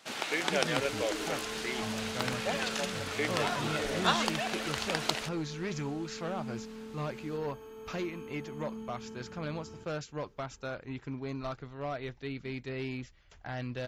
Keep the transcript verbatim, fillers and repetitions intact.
yourself to pose riddles for others, like your patented Rockbusters. Come on in, what's the first Rockbuster? You can win like a variety of D V Ds and uh,